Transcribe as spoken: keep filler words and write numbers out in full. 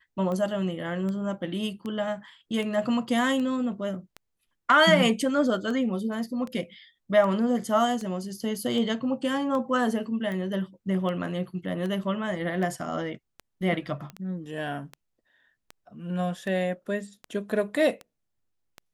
vamos a reunir a vernos una película, y Egna como que, ay, no, no puedo. Ah, de hecho, nosotros dijimos una vez como que, veámonos el sábado, hacemos esto y esto, y ella como que, ay, no puede hacer el cumpleaños del, de Holman, y el cumpleaños de Holman era el asado de, de Erika Pa. Ya, no sé, pues yo creo que